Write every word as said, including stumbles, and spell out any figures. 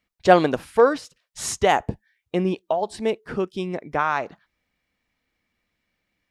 Gentlemen, the first step in the ultimate cooking guide